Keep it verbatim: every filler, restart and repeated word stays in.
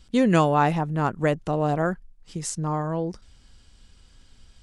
"You know I have not read the letter," he snarled.